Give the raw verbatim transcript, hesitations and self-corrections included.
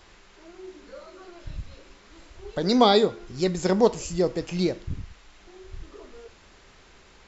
понимаю я без работы сидел пять лет